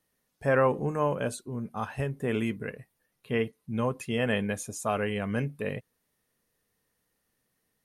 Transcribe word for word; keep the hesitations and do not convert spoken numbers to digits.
Pero uno es un agente libre, que no tiene necesariamente